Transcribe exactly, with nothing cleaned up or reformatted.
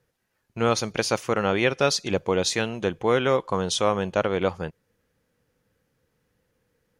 Nuevas empresas fueron abiertas y la población del pueblo comenzó a aumentar velozmente.